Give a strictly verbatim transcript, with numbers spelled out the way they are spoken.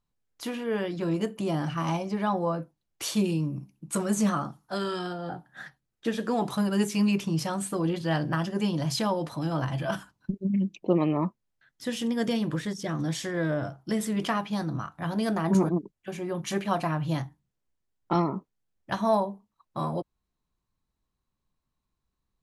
就是有一个点还就让我挺怎么讲，呃，就是跟我朋友那个经历挺相似，我就一直在拿这个电影来笑我朋友来着。嗯，怎么呢？就是那个电影不是讲的是类似于诈骗的嘛，然后那个男主人嗯嗯就是用支票诈骗，嗯然后。